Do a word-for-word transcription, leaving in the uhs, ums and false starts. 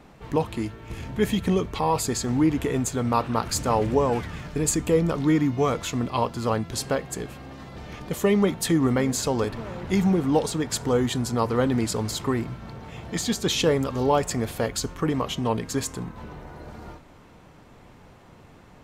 blocky. But if you can look past this and really get into the Mad Max style world, then it's a game that really works from an art design perspective. The frame rate too remains solid, even with lots of explosions and other enemies on screen. It's just a shame that the lighting effects are pretty much non-existent.